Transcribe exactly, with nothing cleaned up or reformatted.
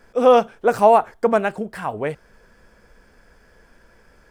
เออแล้วเขาอ่ะก็มานัดคุกเข่าเว้ย